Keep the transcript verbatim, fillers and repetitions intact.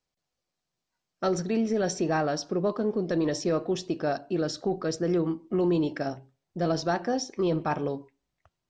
Els grills i les cigales provoquen contaminació acústica i les cuques de llum lumínica. De les vaques, ni en parlo.